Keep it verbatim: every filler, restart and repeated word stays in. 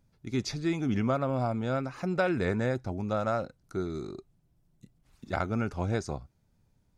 이게 최저임금 일만 원만 하면 한 달 내내 더군다나 그 야근을 더해서